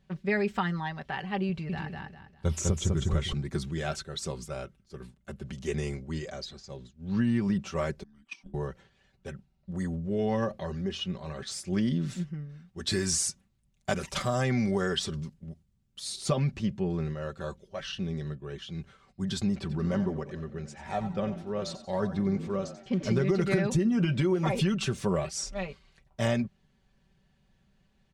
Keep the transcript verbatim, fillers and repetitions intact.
a very fine line with that. How do you do that? that? That's, That's such a good question, because we ask ourselves that sort of at the beginning. We asked ourselves, really tried to make sure that we wore our mission on our sleeve, mm-hmm. which is at a time where sort of some people in America are questioning immigration. We just need to remember what immigrants have done for us, are doing for us, continue and they're going to, to continue to do in right. the future for us. Right. And